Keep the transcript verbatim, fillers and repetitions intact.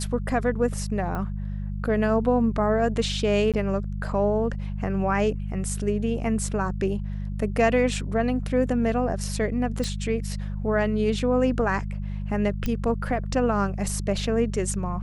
were covered with snow. Grenoble borrowed the shade and looked cold and white and sleety and sloppy. The gutters running through the middle of certain of the streets were unusually black, and the people crept along especially dismal.